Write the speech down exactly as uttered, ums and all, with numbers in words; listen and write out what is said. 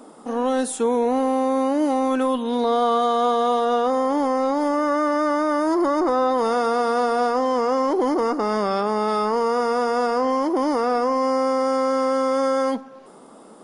رسول الله